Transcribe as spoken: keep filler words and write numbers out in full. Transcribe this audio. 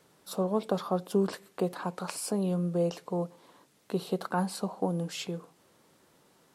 Сургуульд орохоор зүүлэх гээд хадгалсан юм байлгүй гэхэд ганс өх үнэмшив.